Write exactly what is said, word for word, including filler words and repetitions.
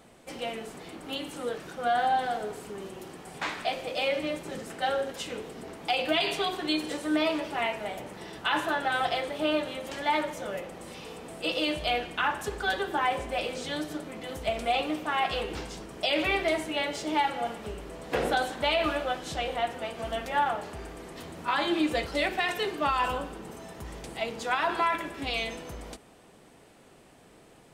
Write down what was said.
Investigators need to look closely at the evidence to discover the truth. A great tool for this is a magnifying glass, also known as a hand used in the laboratory. It is an optical device that is used to produce a magnified image. Every investigator should have one of these. So today we're going to show you how to make one of your own. All you need is a clear plastic bottle, a dry marker pen,